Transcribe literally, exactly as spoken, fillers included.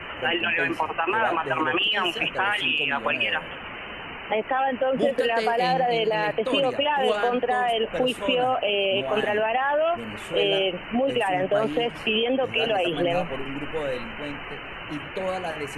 A él no le va a importar nada, matarme a mí, a un fiscal y a cualquiera. Estaba entonces Búscate la palabra en, en de la, la testigo clave contra el juicio eh, contra Alvarado, eh, muy clara, entonces pidiendo que lo aíslen. Por un grupo de delincuentes y toda la